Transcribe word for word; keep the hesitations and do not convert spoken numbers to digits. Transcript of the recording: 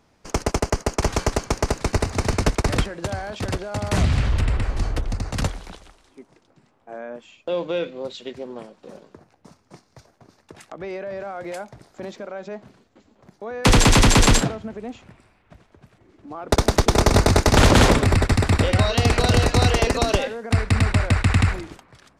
छट जा छट जा ऐश तो बे भोसड़ी के मारते हैं। अबे एरा एरा आ गया फिनिश कर रहा है इसे। ओए उसने फिनिश मार एक और एक और एक और एक और